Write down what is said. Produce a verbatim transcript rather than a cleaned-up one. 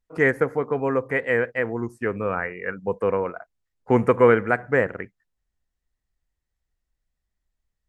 que eso fue como lo que e- evolucionó ahí, el Motorola, junto con el BlackBerry.